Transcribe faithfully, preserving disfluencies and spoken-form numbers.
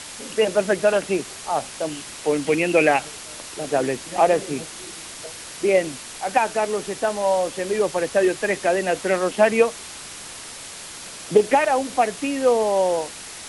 Bien, perfecto, ahora sí. Ah, están poniendo la, la tablet. Ahora sí. Bien, acá Carlos, estamos en vivo para Estadio tres, Cadena tres Rosario. De cara a un partido